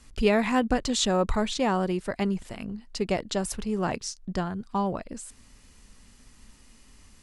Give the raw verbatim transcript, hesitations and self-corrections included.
Pierre had but to show a partiality for anything to get just what he liked done always.